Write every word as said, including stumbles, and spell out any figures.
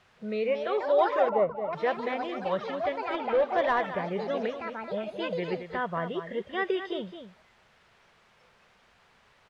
मेरे तो होश उड़ गए जब मैंने वॉशिंगटन की लोकल आर्ट गैलरियों में ऐसी विविधता वाली कृतियां देखी।